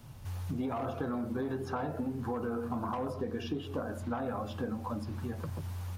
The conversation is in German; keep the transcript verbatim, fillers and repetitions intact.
Die Ausstellung "Wilde Zeiten" wurde vom Haus der Geschichte als Leihausstellung konzipiert.